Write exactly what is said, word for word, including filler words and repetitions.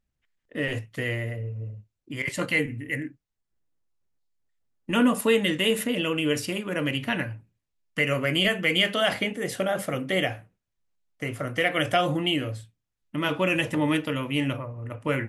Este, y eso que, el- no, no, fue en el D F, en la Universidad Iberoamericana, pero venía, venía toda gente de zona de frontera, de frontera con Estados Unidos. No me acuerdo en este momento lo, bien los, los pueblos.